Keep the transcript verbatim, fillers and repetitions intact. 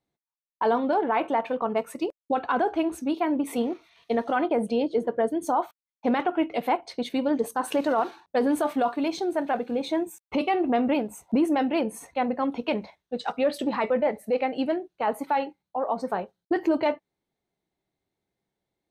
along the right lateral convexity. What other things we can be seeing in a chronic S D H is the presence of hematocrit effect, which we will discuss later on, presence of loculations and trabeculations, thickened membranes. These membranes can become thickened, which appears to be hyperdense. They can even calcify or ossify. Let's look at